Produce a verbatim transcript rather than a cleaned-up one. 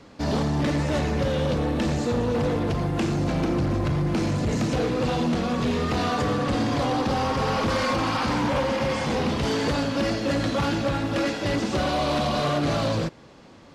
Quando estés mal, quando estés solo.